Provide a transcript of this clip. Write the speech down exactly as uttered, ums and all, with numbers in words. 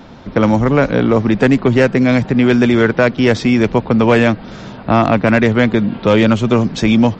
Que a lo mejor la, los británicos ya tengan este nivel de libertad aquí, así después cuando vayan a, a Canarias vean que todavía nosotros seguimos